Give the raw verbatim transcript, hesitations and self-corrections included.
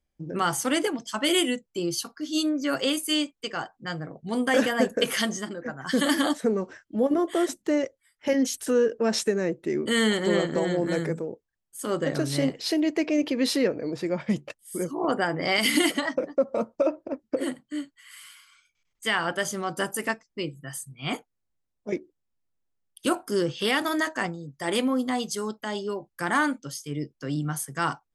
まあ、それでも食べれるっていう食品上衛生ってか、なんだろう、問題がないって感じなのかな。その、ものとして変質はしてないっていうことだと思うんだけど。うんうんうんうん、そうだよね。ちょっと心理的に厳しいよね、虫が入った。そうだね。じゃあ、私も雑学クイズ出すね。はい。よく部屋の中に誰もいない状態をガランとしてると言いますが、